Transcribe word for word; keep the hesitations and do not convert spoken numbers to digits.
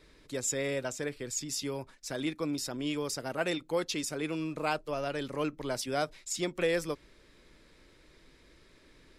qué hacer, hacer ejercicio, salir con mis amigos, agarrar el coche y salir un rato a dar el rol por la ciudad, siempre es lo